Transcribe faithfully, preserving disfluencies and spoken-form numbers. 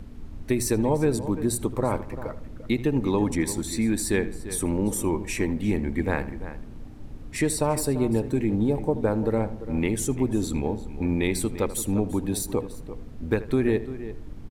Tai senovės budistų praktika, itin glaudžiai susijusi su mūsų šiandieniu gyvenimu. Ši sąsaja neturi nieko bendra nei su budizmu, nei su tapsmu budistu, bet turi